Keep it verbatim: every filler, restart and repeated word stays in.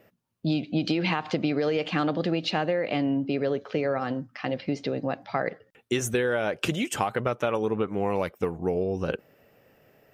you, you do have to be really accountable to each other and be really clear on kind of who's doing what part. Is there a, could you talk about that a little bit more, like the role that